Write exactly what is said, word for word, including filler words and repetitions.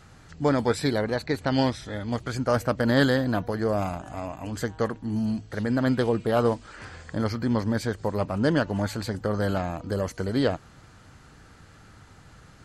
Bueno, pues sí, la verdad es que estamos eh, hemos presentado esta P N L en apoyo a, a, a un sector mm, tremendamente golpeado en los últimos meses por la pandemia, como es el sector de la, de la hostelería.